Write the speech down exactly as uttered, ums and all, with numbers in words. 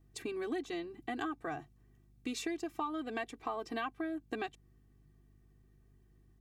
between religion and opera. Be sure to follow the Metropolitan Opera, the Met-